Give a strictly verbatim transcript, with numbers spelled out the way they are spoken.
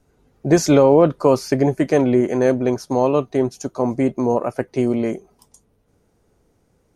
This lowered costs significantly, enabling smaller teams to compete more effectively.